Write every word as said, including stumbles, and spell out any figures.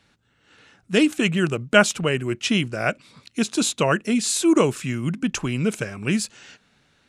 They figure the best way to achieve that is to start a pseudo-feud between the families